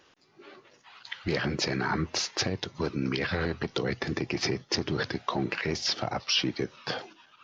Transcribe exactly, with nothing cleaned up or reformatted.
Während seiner Amtszeit wurden mehrere bedeutende Gesetze durch den Kongress verabschiedet.